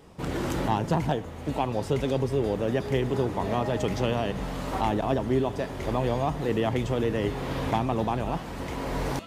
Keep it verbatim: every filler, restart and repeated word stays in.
啊，真係不關我事，這個不是我的一篇，不是廣告，即係純粹係啊入一入 vlog 啫，咁樣樣咯。你哋有興趣，你哋問一問老闆娘啦。